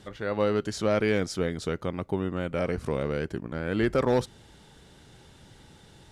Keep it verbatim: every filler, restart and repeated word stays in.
Kanske jag var över till Sverige en sväng så jag kan ha kommit med därifrån, jag vet inte. Men jag är lite rost.